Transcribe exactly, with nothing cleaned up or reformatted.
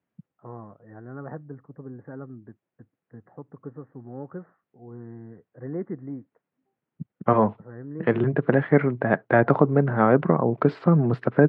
اه يعني انا بحب الكتب اللي فعلا بت بت بتحط قصص ومواقف وريليتد ليك. اه، فاهمني. اللي انت في الاخر انت انت هتاخد منها عبرة او قصة مستفادة